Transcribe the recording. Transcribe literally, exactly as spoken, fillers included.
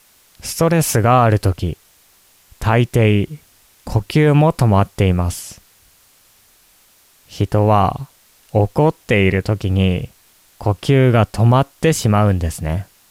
ストレスがあるとき、大抵呼吸も止まっています。人は怒っているときに呼吸が止まってしまうんですね。